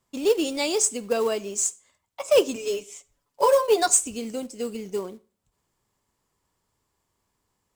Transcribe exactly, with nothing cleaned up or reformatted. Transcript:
Yellid yenna-as deg wawal-is: a tagellidt, ur umineɣ s tgeldunt d ugeldun.